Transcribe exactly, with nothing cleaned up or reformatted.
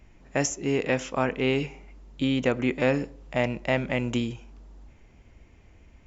S A F R A E W L and M N D